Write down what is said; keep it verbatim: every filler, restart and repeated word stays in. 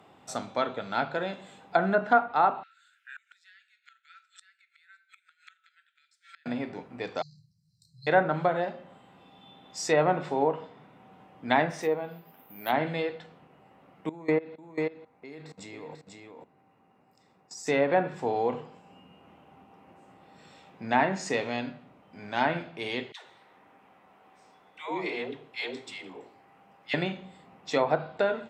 संपर्क ना करें, अन्यथा आप नहीं देता। मेरा नंबर है seven four nine seven nine eight to eight to eight eight zero zero seven four nine seven nine eight to eight eight zero यानी चौहत्तर